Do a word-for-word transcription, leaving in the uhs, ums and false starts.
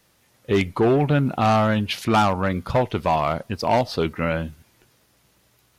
A golden orange flowering cultivar is also grown.